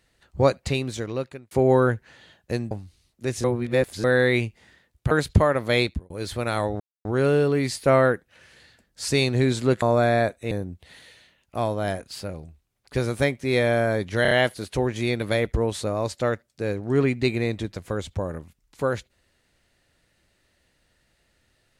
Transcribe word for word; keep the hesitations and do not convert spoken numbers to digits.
what teams are looking for. And this is we February, first part of April is when I really start seeing who's looking at all that and all that. So, because I think the uh, draft is towards the end of April, so I'll start uh, really digging into it the first part of first.